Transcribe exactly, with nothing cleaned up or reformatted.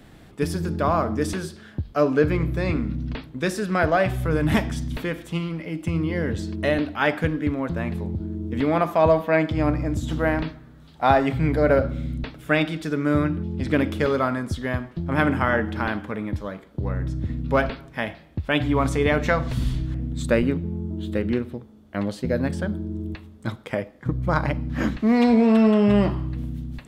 This is a dog. This is a living thing. This is my life for the next fifteen, eighteen years. And I couldn't be more thankful. If you want to follow Frankie on Instagram, uh, you can go to Frankie to the Moon. He's gonna kill it on Instagram. I'm having a hard time putting it to like words. But hey, Frankie, you want to say the outro? Stay you, stay beautiful, and we'll see you guys next time. Okay, bye.